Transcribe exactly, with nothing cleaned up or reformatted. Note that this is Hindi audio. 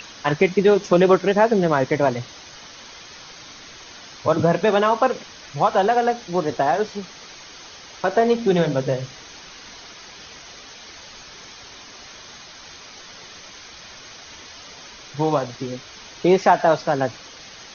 मार्केट की जो छोले भटूरे खाए तुमने, मार्केट वाले, और घर पे बनाओ, पर बहुत अलग अलग वो रहता है उसमें, पता नहीं क्यों नहीं बन पाता है। वो बात भी है, टेस्ट आता है उसका अलग।